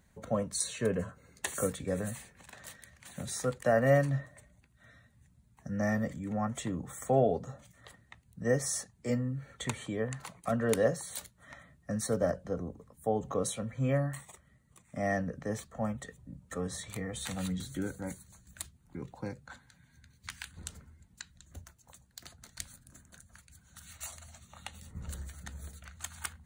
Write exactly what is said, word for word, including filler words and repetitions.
points should go together. So slip that in, and then you want to fold this into here under this, and so that the fold goes from here and this point goes here. So let me just do it right real quick.